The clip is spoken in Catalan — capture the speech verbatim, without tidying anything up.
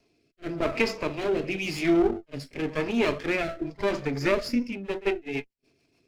Amb aquesta mala divisió es pretenia crear un cos d'exèrcit independent.